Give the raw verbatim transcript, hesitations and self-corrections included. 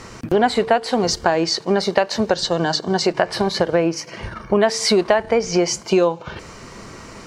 Una ciutat són espais, una ciutat són persones, una ciutat són serveis, una ciutat és gestió.